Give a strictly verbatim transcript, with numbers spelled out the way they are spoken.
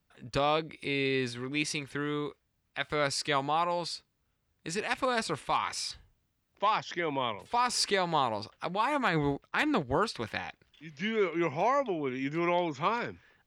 Doug is releasing through F O S scale models. Is it F O S or F O S? F O S scale models. F O S scale models. Why am I... I'm the worst with that. You do... You're horrible with it. You do it all the time.